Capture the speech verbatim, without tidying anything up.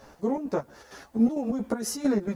грунта. Ну, мы просили людей.